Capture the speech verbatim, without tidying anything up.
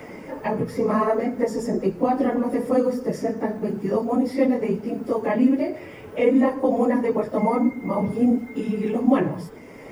aproximadamente sesenta y cuatro armas de fuego y trescientas veintidós municiones de distinto calibre en las comunas de Puerto Montt, Maullín y Los Monos.